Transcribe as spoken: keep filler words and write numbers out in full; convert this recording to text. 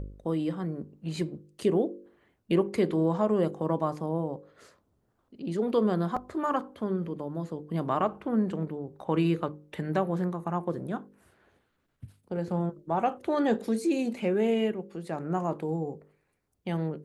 거의 한 이십오 킬로미터? 이렇게도 하루에 걸어봐서 이 정도면은 하프 마라톤도 넘어서 그냥 마라톤 정도 거리가 된다고 생각을 하거든요. 그래서 마라톤을 굳이 대회로 굳이 안 나가도 그냥